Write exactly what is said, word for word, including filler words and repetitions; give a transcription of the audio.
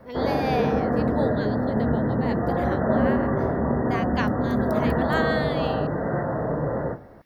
นั่นแหละที่โทรมาก็คือจะบอกว่าแบบจะถามว่าจะกลับมาเมืองไทยเมื่อไหร่